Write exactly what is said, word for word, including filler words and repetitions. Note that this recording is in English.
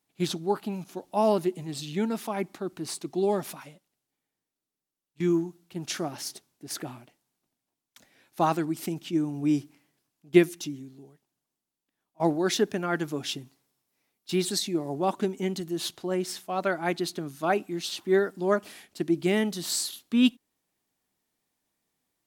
He's working for all of it in his unified purpose to glorify it. You can trust this God. Father, we thank you and we give to you, Lord, our worship and our devotion. Jesus, you are welcome into this place. Father, I just invite your Spirit, Lord, to begin to speak